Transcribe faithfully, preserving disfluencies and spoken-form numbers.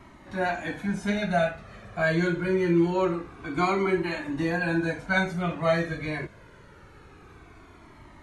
Uh, if you say that uh, you'll bring in more government there and the expense will rise again.